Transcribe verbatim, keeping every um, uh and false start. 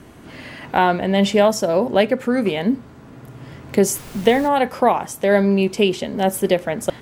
Um, and then she also, like a Peruvian, because they're not a cross, they're a mutation. That's the difference.